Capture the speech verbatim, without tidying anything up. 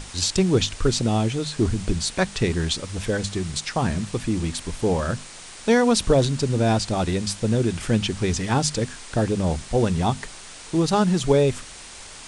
distinguished personages who had been spectators of the fair student's triumph a few weeks before. There was present in the vast audience the noted French ecclesiastic, Cardinal Polignac, who was on his way